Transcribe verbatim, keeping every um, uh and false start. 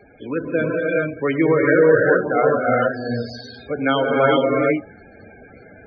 With them, for you are there, God, but now light, light.